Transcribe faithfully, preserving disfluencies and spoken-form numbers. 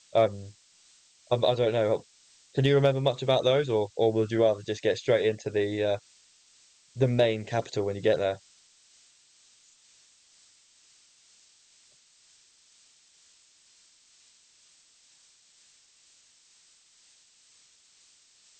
Um, I, I don't know. Can you remember much about those, or or would you rather just get straight into the uh, the main capital when you get there?